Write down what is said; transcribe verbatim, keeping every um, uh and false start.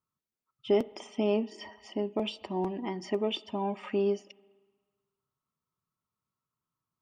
Jet saves Silverstone and Silverstone frees